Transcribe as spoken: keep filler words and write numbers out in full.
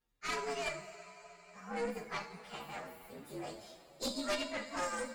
I would have posed what you can. If you would propose